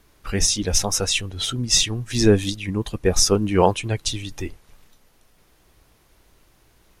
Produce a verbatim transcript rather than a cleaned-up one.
Apprécie la sensation de soumission vis-à-vis d'une autre personne durant une activité.